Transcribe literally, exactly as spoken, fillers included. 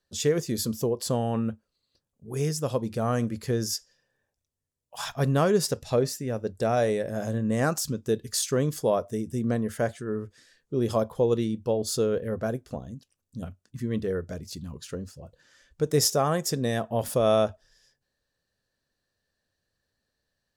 share with you some thoughts on where's the hobby going, because I noticed a post the other day, an announcement that Extreme Flight, the, the manufacturer of really high quality balsa aerobatic planes, you know, if you're into aerobatics, you know Extreme Flight, but they're starting to now offer